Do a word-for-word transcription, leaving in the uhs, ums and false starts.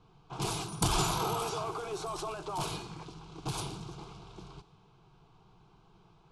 Drone de reconnaissance en attente.